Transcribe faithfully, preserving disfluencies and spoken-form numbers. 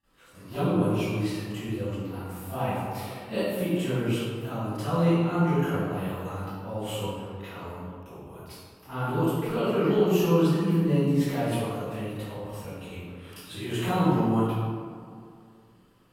Young Ones, released in two thousand five. It features Alan Tully, Andrew Carlisle, and also Callum Boatwood. And loads of producers, loads of shows, and even then these guys were at the very top of their game. So here's Callum Boatwood